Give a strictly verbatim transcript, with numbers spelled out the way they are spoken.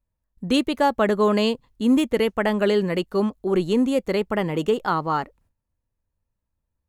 தீபிகா படுகோனே இந்தி திரைப்படங்களில் நடிக்கும் ஒரு இந்திய திரைப்பட நடிகை ஆவார்.